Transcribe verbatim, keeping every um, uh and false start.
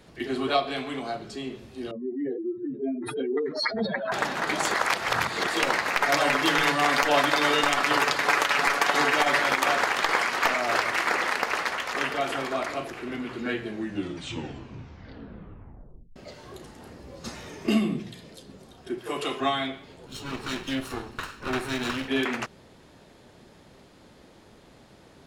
Because without them, we don't have a team. You know, we had to recruit them to stay with us. So I'd like to give them a round of applause, even though they're not here. Those guys had a lot, uh, those guys had a lot tougher commitment to make than we did. So, to Coach O'Brien, just want to thank you for everything that you did. And